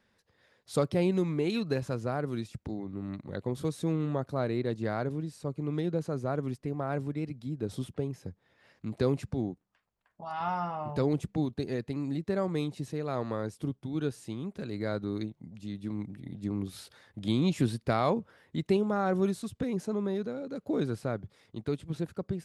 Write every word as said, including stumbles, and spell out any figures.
Só que aí no meio dessas árvores, tipo, num- é como se fosse uma clareira de árvores, só que no meio dessas árvores tem uma árvore erguida, suspensa. Então, tipo, então, Uau! tipo, tem, é, tem literalmente, sei lá, uma estrutura assim, tá ligado? E De, de, um- de- de uns guinchos e tal, e tem uma árvore suspensa no meio da, da coisa, sabe? Então, tipo, você fica